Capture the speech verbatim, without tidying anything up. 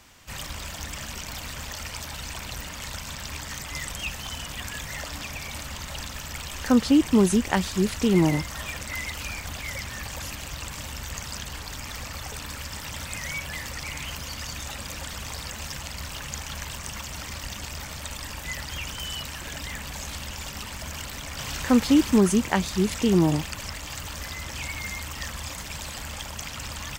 Complete Musikarchiv Demo. Complete Musikarchiv Demo.